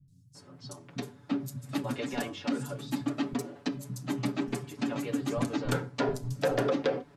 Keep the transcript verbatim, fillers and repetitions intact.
Song. Like a game show host. Do you think I'll get a job as a